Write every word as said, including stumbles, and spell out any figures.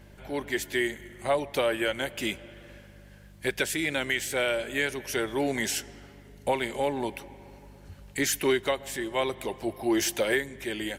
kurkisti hautaa ja näki, että siinä missä Jeesuksen ruumis oli ollut, istui kaksi valkopukuista enkeliä.